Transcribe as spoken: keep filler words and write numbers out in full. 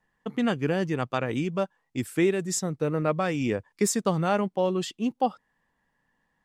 Campina Grande, na Paraíba, e Feira de Santana, na Bahia, que se tornaram polos importantes